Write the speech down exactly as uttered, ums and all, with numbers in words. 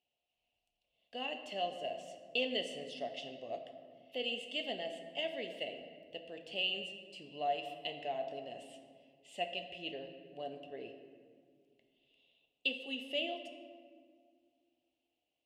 God tells us in this instruction book that He's given us everything that pertains to life and godliness. Second Peter one three. If we fail to